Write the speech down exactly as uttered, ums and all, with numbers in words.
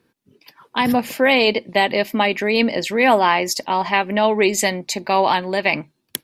I'm afraid that if my dream is realized, I'll have no reason to go on living.